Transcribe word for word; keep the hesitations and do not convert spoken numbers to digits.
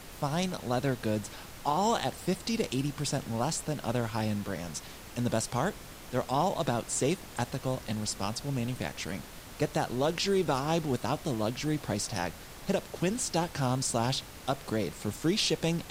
fine leather goods, all at fifty to eighty percent less than other high-end brands. And the best part? They're all about safe, ethical, and responsible manufacturing. Get that luxury vibe without the luxury price tag. Hit up quince.com slash upgrade for free shipping